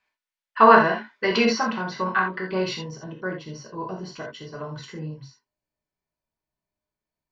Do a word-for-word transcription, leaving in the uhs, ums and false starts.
However, they do sometimes form aggregations under bridges or other structures along streams.